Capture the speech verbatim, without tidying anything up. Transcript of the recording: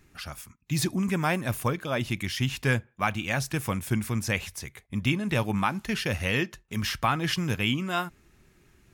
schaffen. Diese ungemein erfolgreiche Geschichte war die erste von fünfundsechzig, in denen der romantische Held im spanischen Reina